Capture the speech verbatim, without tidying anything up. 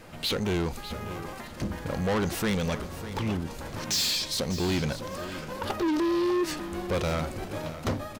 I'm starting to, you know, Morgan Freeman, like, starting to believe in it. I believe. But, uh,